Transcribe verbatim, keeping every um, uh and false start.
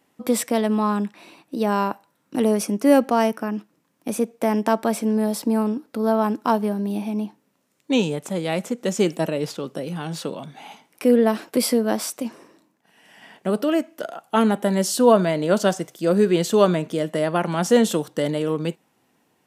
opiskelemaan ja mä löysin työpaikan ja sitten tapasin myös minun tulevan aviomieheni. Niin, että sä jäit sitten siltä reissulta ihan Suomeen. Kyllä, pysyvästi. No kun tulit, Anna, tänne Suomeen, niin osasitkin jo hyvin suomen kieltä ja varmaan sen suhteen ei ollut mitään